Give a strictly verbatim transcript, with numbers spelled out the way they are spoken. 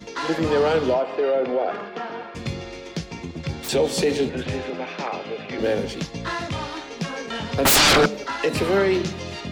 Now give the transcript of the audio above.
living their own life their own way. Self-centeredness is at the heart of humanity. And it's a very